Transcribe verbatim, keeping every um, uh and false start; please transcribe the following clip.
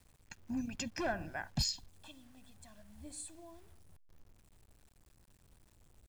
We meet again, Max. Can you make it out of this one?